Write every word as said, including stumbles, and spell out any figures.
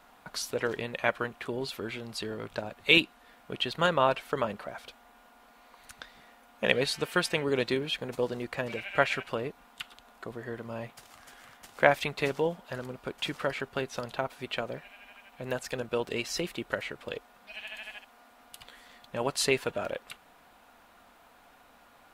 that are in Aberrant Tools version zero point eight, which is my mod for Minecraft. Anyway, so the first thing we're going to do is we're going to build a new kind of pressure plate. Go over here to my crafting table, and I'm going to put two pressure plates on top of each other, and that's going to build a safety pressure plate. Now, what's safe about it?